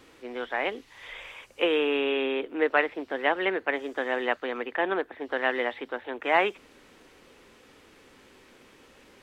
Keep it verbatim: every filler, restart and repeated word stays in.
de Israel. Eh, me parece intolerable, me parece intolerable el apoyo americano, me parece intolerable la situación que hay.